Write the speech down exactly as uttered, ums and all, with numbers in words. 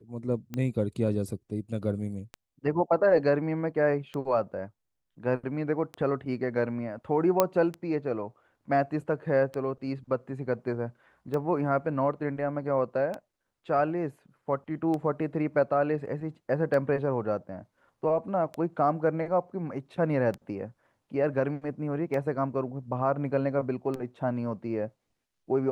मतलब नहीं कर किया जा सकता इतना गर्मी में। देखो पता है गर्मी में क्या इशू आता है। गर्मी देखो चलो ठीक है, गर्मी है थोड़ी बहुत चलती है चलो, पैंतीस तक है, चलो तीस बत्तीस इकतीस है। जब वो यहाँ पे नॉर्थ इंडिया में क्या होता है, चालीस, फोर्टी टू फोर्टी थ्री पैंतालीस ऐसी ऐसे टेम्परेचर हो जाते हैं। तो आप ना कोई काम करने का आपकी इच्छा नहीं रहती है कि यार गर्मी इतनी हो रही है कैसे काम करूँ, बाहर निकलने का बिल्कुल इच्छा नहीं होती है। कोई भी